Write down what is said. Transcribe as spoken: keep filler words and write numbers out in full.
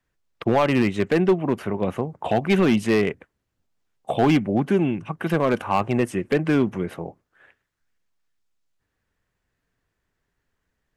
동아리를 이제 밴드부로 들어가서 거기서 이제 거의 모든 학교 생활을 다 하긴 했지, 밴드부에서.